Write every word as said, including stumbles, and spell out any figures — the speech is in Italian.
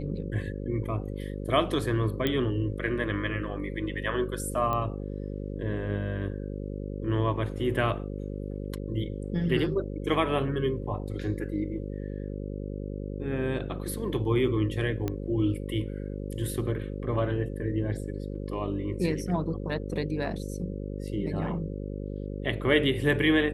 Eh, infatti, tra l'altro, se non sbaglio, non prende nemmeno i nomi. Quindi vediamo in questa eh, nuova partita di mm-hmm. vediamo di trovarla almeno in quattro tentativi. Eh, a questo punto poi io comincerei con culti, giusto per provare lettere diverse rispetto all'inizio. Sì, sono tutte lettere diverse. Sì, vediamo. Dai. Ecco, vedi le prime lettere